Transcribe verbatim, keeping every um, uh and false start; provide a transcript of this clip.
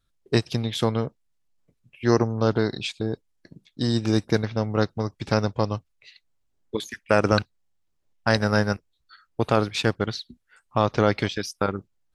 Etkinlik sonu yorumları işte iyi dileklerini falan bırakmalık bir tane pano. Postitlerden. Aynen aynen. O tarz bir şey yaparız. Hatıra köşesi tarzı.